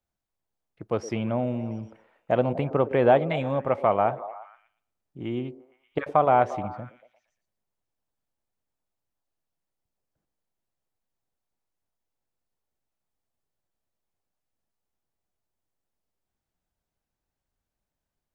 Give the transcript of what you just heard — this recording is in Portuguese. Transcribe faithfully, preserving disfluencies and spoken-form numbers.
Tipo assim, não, ela não tem propriedade nenhuma pra falar e quer falar assim, sabe?